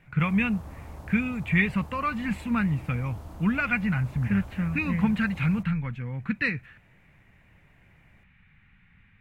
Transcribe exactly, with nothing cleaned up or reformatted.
그러면 그 죄에서 떨어질 수만 있어요. 올라가진 않습니다. 그렇죠. 그 네. 검찰이 잘못한 거죠. 그때